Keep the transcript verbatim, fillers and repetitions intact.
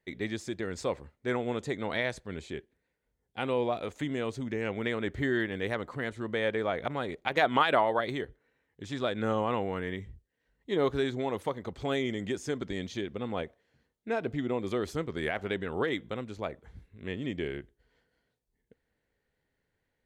They just sit there and suffer. They don't want to take no aspirin or shit. I know a lot of females who, damn, when they on their period and they having cramps real bad, they like, I'm like, I got Midol right here. And she's like, no, I don't want any. You know, because they just want to fucking complain and get sympathy and shit. But I'm like, not that people don't deserve sympathy after they've been raped, but I'm just like, man, you need to.